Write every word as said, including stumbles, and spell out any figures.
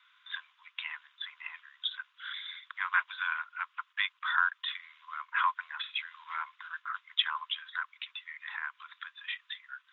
St. Camp and Saint Andrews. And, you know, that was a, a, a big part to um, helping us through um, the recruitment challenges that we continue to have with physicians here.